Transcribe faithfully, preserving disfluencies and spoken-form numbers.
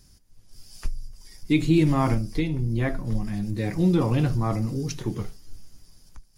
Ik hie mar in tinten jak oan en dêrûnder allinnich mar in oerstrûper.